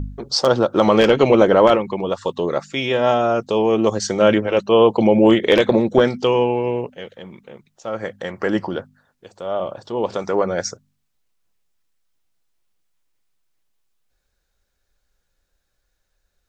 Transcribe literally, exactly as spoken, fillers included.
¿Sabes? La, la manera como la grabaron, como la fotografía, todos los escenarios, era todo como muy, era como un cuento, en, en- en, ¿sabes? En película. Estaba, estuvo bastante buena esa.